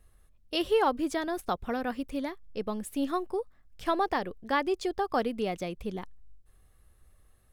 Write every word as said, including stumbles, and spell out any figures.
ଏହି ଅଭିଯାନ ସଫଳ ରହିଥିଲା ଏବଂ ସିଂହଙ୍କୁ କ୍ଷମତାରୁ ଗାଦିଚ୍ୟୁତ କରିଦିଆଯାଇଥିଲା ।